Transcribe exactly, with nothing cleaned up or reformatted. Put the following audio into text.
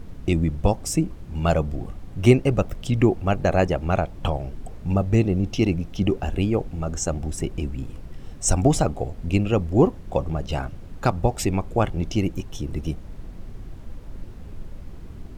e wi boksi marabuor. Gin e bath kido mar daraja maratong ma bende nitiere gi kido ariyo mag sambuse e wiye. Sambusa go gin rabuor kod majan, ka boksi makwar nitiere e kindgi.